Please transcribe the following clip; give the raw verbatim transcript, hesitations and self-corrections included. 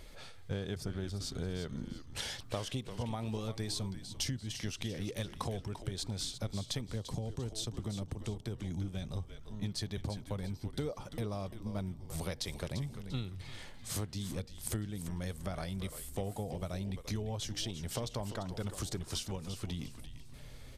øh, efter Glazers. Øh, der er jo sket på mange måder det, som typisk jo sker i alt corporate business, at når ting bliver corporate, så begynder produktet at blive udvandet indtil det punkt, hvor det enten dør, eller man retænker det, ikke? Mm. Fordi at følingen med, hvad der egentlig foregår, og hvad der egentlig gjorde succesen i første omgang, den er fuldstændig forsvundet, fordi